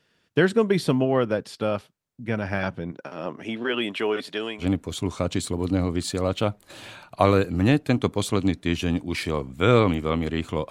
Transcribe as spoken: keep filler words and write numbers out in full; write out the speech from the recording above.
there's going to be some more of that stuff gonna happen. Um, he really enjoys doing. Žení poslucháči Slobodného vysielača, ale mne tento posledný týždeň ušiel veľmi, veľmi rýchlo